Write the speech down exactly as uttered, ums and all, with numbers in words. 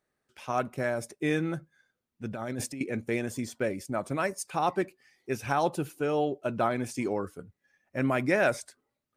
podcast in the dynasty and fantasy space. Now, tonight's topic is how to fill a dynasty orphan. And my guest